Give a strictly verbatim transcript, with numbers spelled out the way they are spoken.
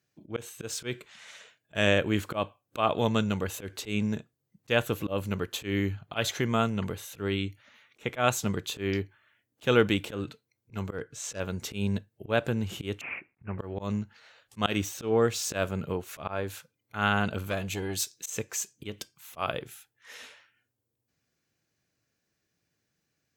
with this week. Uh, we've got Batwoman number thirteen, Death of Love number two, Ice Cream Man number three, Kick-Ass number two, Killer Be Killed number seventeen, Weapon H number one, Mighty Thor seven oh five, and Avengers six eighty-five.